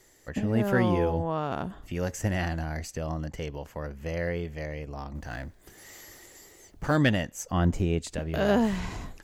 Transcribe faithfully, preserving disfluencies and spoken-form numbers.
Fortunately Ew. for you, Felix and Anna are still on the table for a very, very long time. Permanence on T H W F. Ugh.